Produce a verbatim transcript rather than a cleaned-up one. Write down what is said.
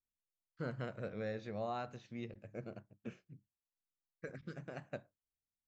ماشي، ما وقعتش فيها.